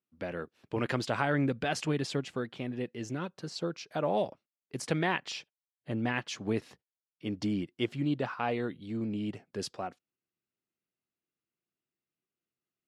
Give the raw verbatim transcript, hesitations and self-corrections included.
better. But when it comes to hiring, the best way to search for a candidate is not to search at all. It's to match and match with Indeed. If you need to hire, you need this platform.